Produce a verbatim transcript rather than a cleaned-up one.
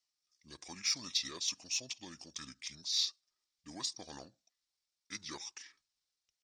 La production laitière se concentre dans les comtés de Kings, de Westmorland et d'York.